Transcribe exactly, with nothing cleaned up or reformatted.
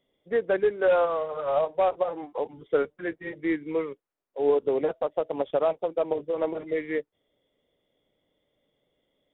دې دلیل بار بار مسلسل دي د زموږ او د ولایت اساسا مشران هم د موضوع نه مرمیږي